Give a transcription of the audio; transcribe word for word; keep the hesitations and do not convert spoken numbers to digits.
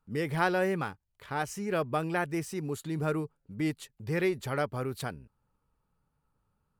मेघालयमा खासी र बङ्गलादेशी मुस्लिमहरू बिच धेरै झडपहरू छन्।